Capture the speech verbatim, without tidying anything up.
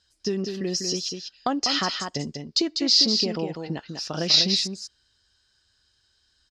dünnflüssig und hat den typischen Geruch nach frischem